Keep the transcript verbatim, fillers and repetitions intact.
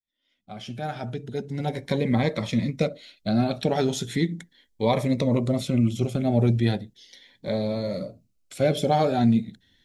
عشان كده انا حبيت بجد ان انا اجي اتكلم معاك، عشان انت يعني انا اكتر واحد واثق فيك، وعارف ان انت مريت بنفس الظروف اللي انا مريت بيها دي. آه فهي بصراحه يعني